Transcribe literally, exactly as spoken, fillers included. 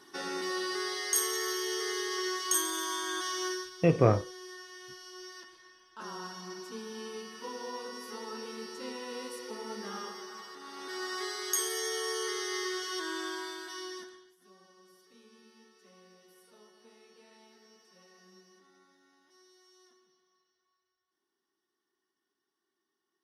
Epa.